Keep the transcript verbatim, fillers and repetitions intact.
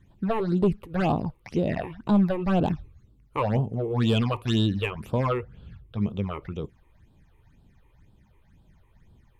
väldigt bra och eh, användbara. Ja, och genom att vi jämför de, de här produkterna